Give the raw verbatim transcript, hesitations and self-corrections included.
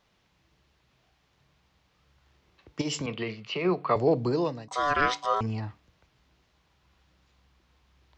Песни для детей, у кого было на день рождения.